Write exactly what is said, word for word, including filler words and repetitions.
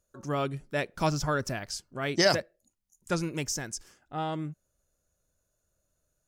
drug that causes heart attacks, right? Yeah. That doesn't make sense. Um,